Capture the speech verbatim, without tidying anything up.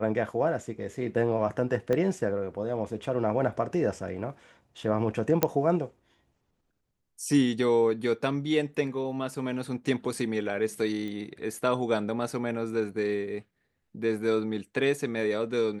arranqué a jugar, así que sí, tengo bastante experiencia, creo que podríamos echar unas buenas partidas ahí, ¿no? ¿Llevas mucho tiempo jugando? Sí, yo, yo también tengo más o menos un tiempo similar. Estoy, he estado jugando más o menos desde, desde dos mil trece, mediados de